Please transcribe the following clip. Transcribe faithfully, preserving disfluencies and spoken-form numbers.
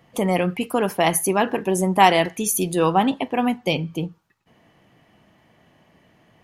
tenere un piccolo festival per presentare artisti giovani e promettenti.